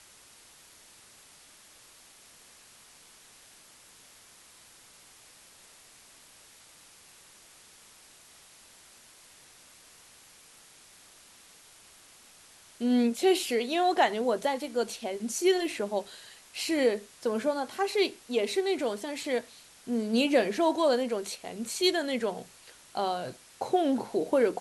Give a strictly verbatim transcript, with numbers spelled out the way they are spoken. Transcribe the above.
嗯，确实，因为我感觉我在这个前期的时候是怎么说呢？它是也是那种像是，嗯，你忍受过的那种前期的那种，呃，痛苦或者